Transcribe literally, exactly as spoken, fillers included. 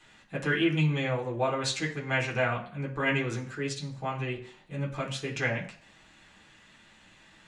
At their evening meal, the water was strictly measured out, and the brandy was increased in quantity in the punch they drank.